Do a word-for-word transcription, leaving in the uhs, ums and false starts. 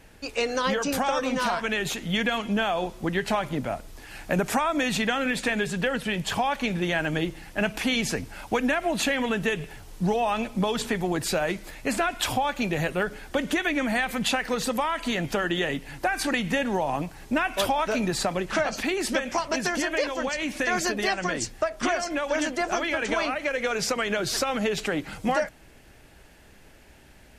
In nineteen thirty-nine. Your problem, Tubman, is you don't know what you're talking about. And the problem is you don't understand there's a difference between talking to the enemy and appeasing. What Neville Chamberlain did wrong, most people would say, is not talking to Hitler, but giving him half of Czechoslovakia in thirty-eight. That's what he did wrong, not well, talking the, to somebody. Chris, Appeasement the, is giving away things to the enemy. But Chris, you don't know there's what a difference oh, gotta between... Go. I got to go to somebody who knows some history. Mark. There,